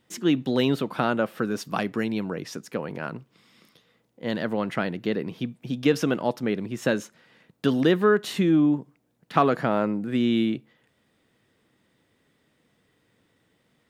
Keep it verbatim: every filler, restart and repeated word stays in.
basically blames Wakanda for this vibranium race that's going on and everyone trying to get it. And he, he gives them an ultimatum. He says, deliver to Talokan the